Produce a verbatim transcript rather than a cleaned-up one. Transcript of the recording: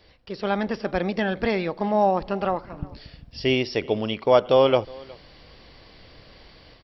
Que solamente se permite en el predio. ¿Cómo están trabajando? Sí, se comunicó a todos los